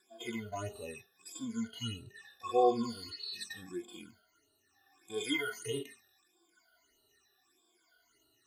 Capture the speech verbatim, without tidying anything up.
Hitting byplay, key routine. The whole movie is key routine. Did you eat our steak?